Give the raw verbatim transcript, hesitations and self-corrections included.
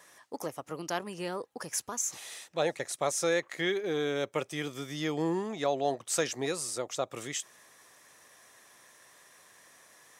O que leva a perguntar, Miguel, o que é que se passa? Bem, o que é que se passa é que a partir de dia um e ao longo de seis meses, é o que está previsto,